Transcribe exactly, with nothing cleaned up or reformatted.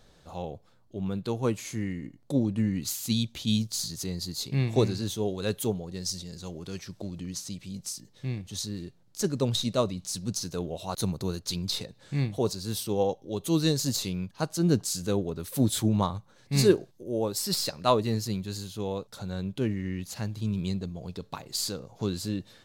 然后我们都会去顾虑 C P 值这件事情、嗯、或者是说我在做某件事情的时候我都会去顾虑 C P 值、嗯、就是这个东西到底值不值得我花这么多的金钱、嗯、或者是说我做这件事情它真的值得我的付出吗？就是我是想到一件事情，就是说可能对于餐厅里面的某一个摆设，或者是